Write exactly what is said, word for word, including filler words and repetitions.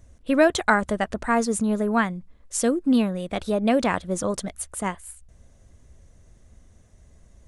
He wrote to Arthur that the prize was nearly won, so nearly that he had no doubt of his ultimate success.